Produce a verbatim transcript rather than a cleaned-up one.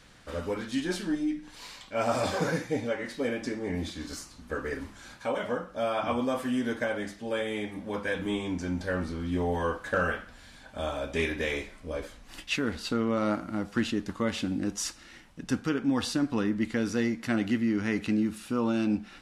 I'm like, what did you just read? Uh, like, explain it to me, and she's just verbatim. However, uh, I would love for you to kind of explain what that means in terms of your current uh, day-to-day life. Sure. So uh, I appreciate the question. It's to put it more simply, because they kind of give you, hey, can you fill in